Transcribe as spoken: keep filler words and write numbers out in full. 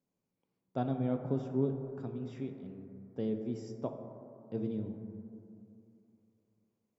Tanah Merah Coast Road, Cumming Street and Tavistock Avenue